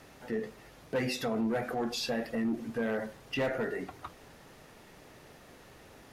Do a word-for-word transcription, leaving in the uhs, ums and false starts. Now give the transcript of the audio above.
based on records set in their Jeopardy!